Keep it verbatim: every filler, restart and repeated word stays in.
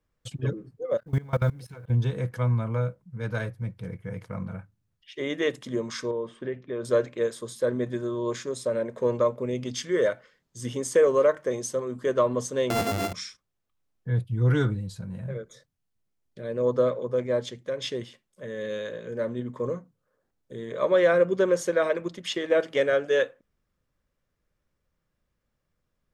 Şimdi Değil mi? uyumadan bir saat önce ekranlarla veda etmek gerekiyor ekranlara. Şeyi de etkiliyormuş o, sürekli özellikle sosyal medyada dolaşıyorsan hani konudan konuya geçiliyor ya, zihinsel olarak da insan uykuya dalmasına engel oluyormuş. Evet, yoruyor bir de insanı yani. Evet. Yani o da o da gerçekten şey, e, önemli bir konu. E, ama yani bu da mesela hani bu tip şeyler genelde